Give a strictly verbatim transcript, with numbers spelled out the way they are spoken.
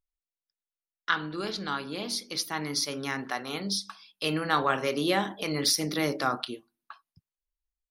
Ambdues noies estan ensenyant a nens en una guarderia en el centre de Tòquio.